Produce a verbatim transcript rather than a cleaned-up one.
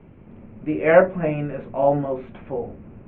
The airplane is almost full.